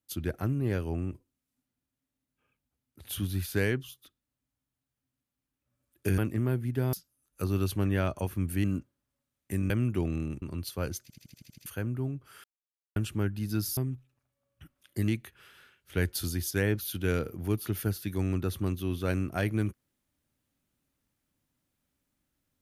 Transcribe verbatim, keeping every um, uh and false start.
zu der Annäherung zu sich selbst, äh, man immer wieder, also dass man ja auf dem Weg in Fremdung, und zwar ist die, die, die Fremdung manchmal dieses Innig, vielleicht zu sich selbst, zu der Wurzelfestigung und dass man so seinen eigenen